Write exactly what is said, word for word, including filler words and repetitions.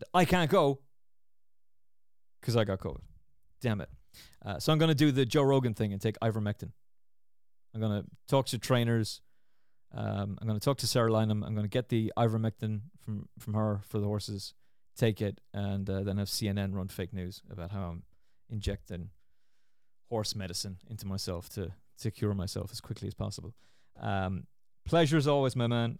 I can't go because I got COVID. Damn it. Uh, so I'm going to do the Joe Rogan thing and take ivermectin. I'm going to talk to trainers. Um, I'm going to talk to Sarah Lynham. I'm going to get the ivermectin from, from her for the horses, take it, and uh, then have C N N run fake news about how I'm injecting horse medicine into myself to, to cure myself as quickly as possible. Um, pleasure as always, my man.